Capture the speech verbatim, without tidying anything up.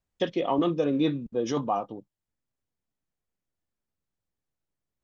شركه، او نقدر نجيب جوب على طول.